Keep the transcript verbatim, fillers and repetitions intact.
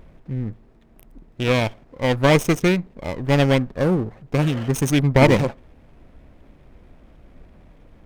Mm. Yeah. Uh, Vice City? Uh, then I went, oh, dang, this is even better.